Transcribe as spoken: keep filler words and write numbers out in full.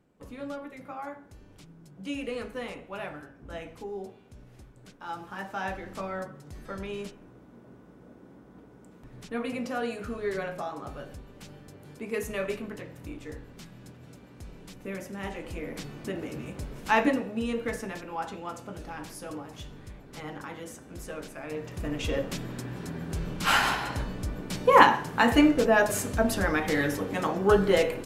If you're in love with your car, do your damn thing, whatever. Like, cool. Um, high five your car for me. Nobody can tell you who you're gonna fall in love with, because nobody can predict the future. If there was magic here, then maybe. I've been, me and Kristen have been watching Once Upon a Time so much, and I just, I'm so excited to finish it. Yeah, I think that that's, I'm sorry, my hair is looking all ridiculous.